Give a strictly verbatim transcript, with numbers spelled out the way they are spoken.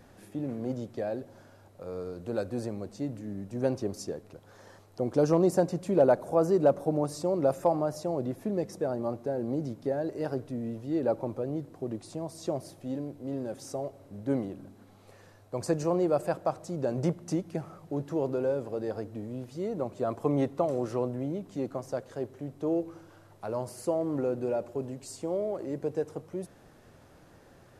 film médical euh, de la deuxième moitié du vingtième siècle. Donc la journée s'intitule « À la croisée de la promotion, de la formation et du film expérimental médical, Éric Duvivier et la compagnie de production Science Film mille neuf cents à deux mille ». Donc cette journée va faire partie d'un diptyque autour de l'œuvre d'Éric Duvivier. Donc il y a un premier temps aujourd'hui qui est consacré plutôt à l'ensemble de la production et peut-être plus